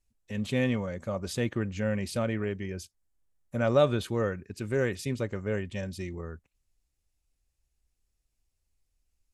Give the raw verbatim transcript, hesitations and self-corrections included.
in January called The Sacred Journey, Saudi Arabia's. And I love this word. It's a very, it seems like a very Gen Z word.